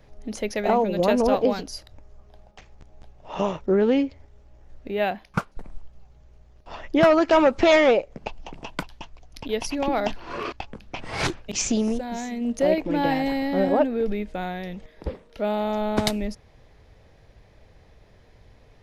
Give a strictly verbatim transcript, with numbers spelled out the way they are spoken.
and takes everything oh, from the one, chest at once. Really? Yeah. Yo, look, I'm a parrot. Yes, you are. You see me? Sign, take like my, my hand, right, we'll be fine. Promise.